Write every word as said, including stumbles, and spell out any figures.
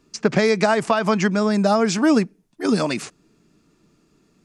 to pay a guy five hundred million dollars, really, really only